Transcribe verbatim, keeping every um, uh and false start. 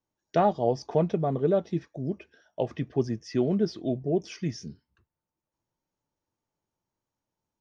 Daraus konnte man relativ gut auf die Position des U-Boots schließen.